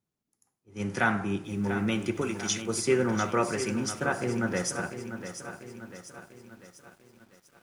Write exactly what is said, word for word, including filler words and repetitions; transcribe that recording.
Ed entrambi i movimenti politici possiedono una propria sinistra e una destra.